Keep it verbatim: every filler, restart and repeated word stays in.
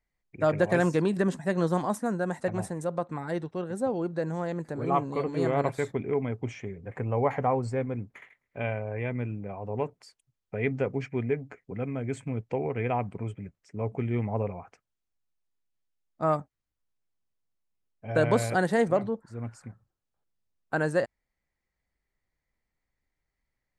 طب لكن ده كلام عايز، جميل، ده مش محتاج نظام اصلا، ده محتاج انا مثلا يظبط مع اي دكتور غذاء ويبدا ان هو يعمل ويلعب تمارين يوميه كارديو مع ويعرف نفسه. ياكل ايه وما ياكلش ايه. لكن لو واحد عاوز يعمل آه يعمل عضلات، فيبدا بوش بول ليج، ولما جسمه يتطور يلعب بروز بليت اللي هو كل يوم عضله واحده. اه. طيب بص، آه انا شايف تمام برضو، زي ما تسمع. انا زي